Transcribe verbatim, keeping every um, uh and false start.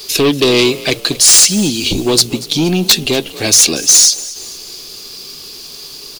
Third day, I could see he was beginning to get restless.